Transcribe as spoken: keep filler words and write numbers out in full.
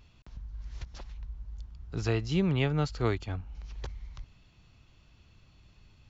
зайди мне в настройки